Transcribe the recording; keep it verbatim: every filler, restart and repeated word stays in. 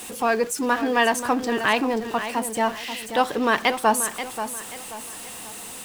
Folge zu machen, weil das kommt im eigenen Podcast ja doch immer etwas